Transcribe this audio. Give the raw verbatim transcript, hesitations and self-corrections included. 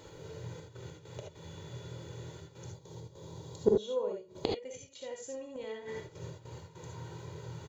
джой это сейчас у меня